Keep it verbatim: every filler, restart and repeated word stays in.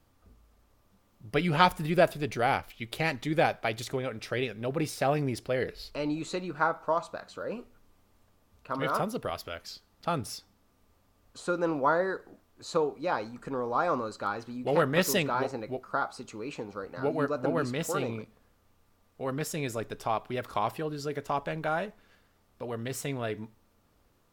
But you have to do that through the draft. You can't do that by just going out and trading it. Nobody's selling these players. And you said you have prospects, right? Coming we have up? Tons of prospects. Tons. So then why are... So, yeah, you can rely on those guys, but you what can't we're put missing, those guys what, into what, crap situations right now. What we're, what we're missing... What we're missing is, like, the top... We have Caulfield, who's, like, a top-end guy. But we're missing, like...